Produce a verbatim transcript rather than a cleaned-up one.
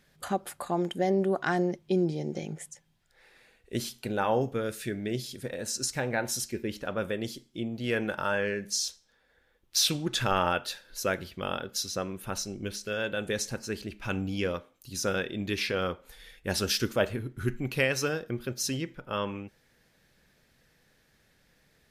Kopf kommt, wenn du an Indien denkst? Ich glaube für mich, es ist kein ganzes Gericht, aber wenn ich Indien als Zutat, sage ich mal, zusammenfassen müsste, dann wäre es tatsächlich Paneer, dieser indische, ja, so ein Stück weit Hüttenkäse im Prinzip. Ähm,